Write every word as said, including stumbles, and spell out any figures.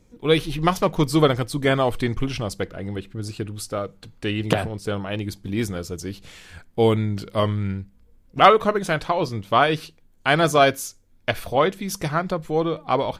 Oder ich, ich mach's mal kurz so, weil dann kannst du gerne auf den politischen Aspekt eingehen, weil ich bin mir sicher, du bist da derjenige ja. von uns, der um einiges belesener ist als ich. Und ähm, Marvel Comics tausend war ich einerseits erfreut, wie es gehandhabt wurde, aber auch